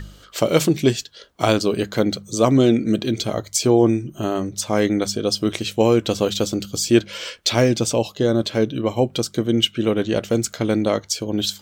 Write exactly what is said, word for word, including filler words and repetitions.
veröffentlicht. Also ihr könnt sammeln mit Interaktion, äh, zeigen, dass ihr das wirklich wollt, dass euch das interessiert. Teilt das auch gerne, teilt überhaupt das Gewinnspiel oder die Adventskalenderaktion. Ich